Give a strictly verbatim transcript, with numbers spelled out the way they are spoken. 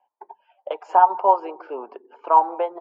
Examples include thrombin,